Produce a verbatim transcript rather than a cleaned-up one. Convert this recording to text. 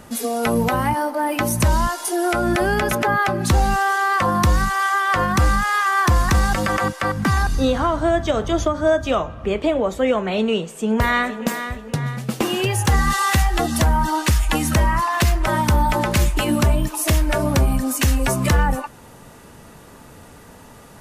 For a while, but you start to lose control. 以后喝酒就说喝酒，别骗我说有美女，行吗？行吗？ He's got a